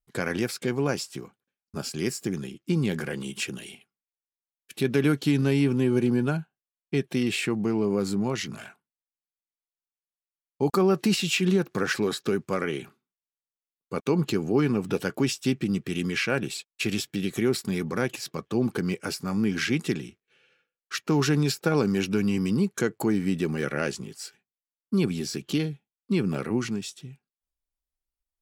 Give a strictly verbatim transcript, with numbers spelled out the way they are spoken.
королевской властью, наследственной и неограниченной. В те далекие наивные времена это еще было возможно. Около тысячи лет прошло с той поры. Потомки воинов до такой степени перемешались через перекрестные браки с потомками основных жителей, что уже не стало между ними никакой видимой разницы. Ни в языке, ни в наружности.